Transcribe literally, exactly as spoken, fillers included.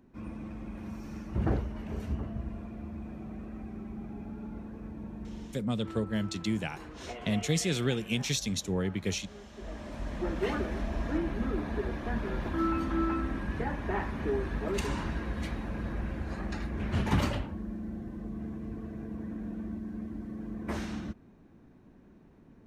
Fit Mother program to do that. And Tracy has a really interesting story because she